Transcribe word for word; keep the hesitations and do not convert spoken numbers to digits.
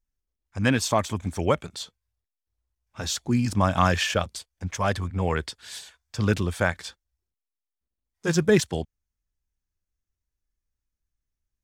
And then it starts looking for weapons. I squeeze my eyes shut and try to ignore it, to little effect. There's a baseball